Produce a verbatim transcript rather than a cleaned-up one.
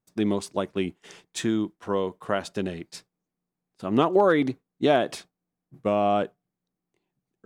the most likely to procrastinate. So I'm not worried yet, but